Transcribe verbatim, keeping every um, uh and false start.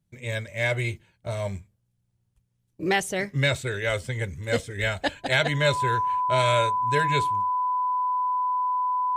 and Abby um, Messer. Messer, yeah, I was thinking Messer, yeah. Abby Messer, uh, they're just